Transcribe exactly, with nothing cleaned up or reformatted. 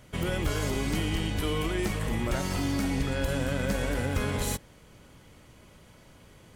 Neumí tolik mraků nést.